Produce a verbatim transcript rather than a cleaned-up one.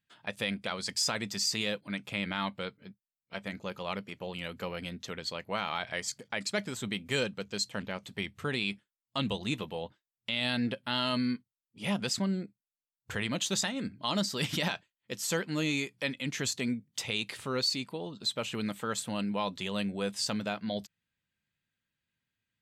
I think I was excited to see it when it came out, but it, I think like a lot of people, you know, going into it is like, wow, I, I, I expected this would be good, but this turned out to be pretty unbelievable. And um, yeah, this one pretty much the same, honestly. Yeah, it's certainly an interesting take for a sequel, especially when the first one, while dealing with some of that multi